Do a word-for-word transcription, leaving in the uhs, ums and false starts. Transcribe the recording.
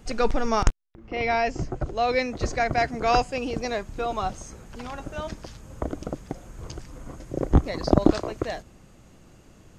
to go put them on. Okay guys, Logan just got back from golfing. He's gonna film us. You know what to film? Okay, just hold it up like that.